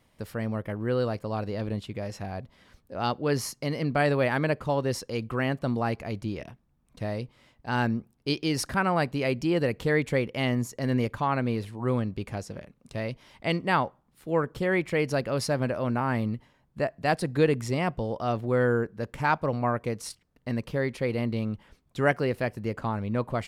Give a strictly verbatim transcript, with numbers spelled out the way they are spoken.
the framework. I really liked a lot of the evidence you guys had. Uh, was and, and by the way, I'm going to call this a Grantham-like idea, okay? Um, it is kind of like the idea that a carry trade ends and then the economy is ruined because of it, okay? And now, for carry trades like oh seven to oh nine, that that's a good example of where the capital markets and the carry trade ending directly affected the economy, no question